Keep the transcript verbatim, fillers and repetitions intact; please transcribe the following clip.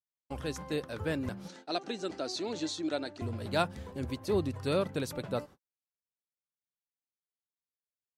Restez vaine. À la présentation, je suis Mrana Kilomega, invité auditeur, téléspectateur.